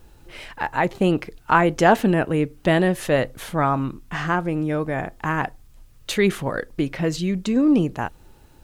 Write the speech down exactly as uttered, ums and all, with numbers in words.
I think I definitely benefit from having yoga at Treefort because you do need that